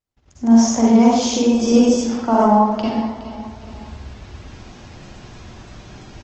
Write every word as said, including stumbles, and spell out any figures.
Настоящие дети в коробке.